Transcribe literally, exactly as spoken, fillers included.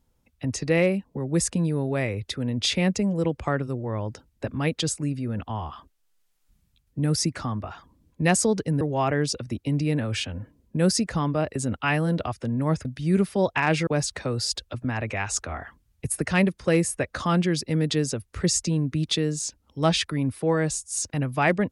And today, we're whisking you away to an enchanting little part of the world that might just leave you in awe. Nosy Khamba. Nestled in the waters of the Indian Ocean, Nosy Khamba is an island off the north beautiful azure west coast of Madagascar. It's the kind of place that conjures images of pristine beaches, lush green forests, and a vibrant